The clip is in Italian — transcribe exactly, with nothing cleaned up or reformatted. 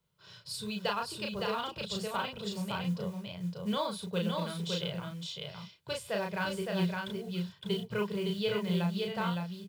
sui dati sui che potevano processare in quel momento, momento, non su quello non che non, su quello c'era. Che non c'era. Questa è la grande, Questa virtù, è la grande virtù del progredire nella vita, nella vita